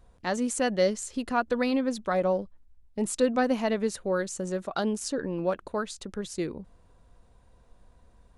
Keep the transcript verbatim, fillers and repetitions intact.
As he said this, he caught the rein of his bridle and stood by the head of his horse as if uncertain what course to pursue.